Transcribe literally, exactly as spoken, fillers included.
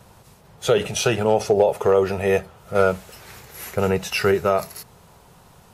So you can see an awful lot of corrosion here. Um, going to need to treat that.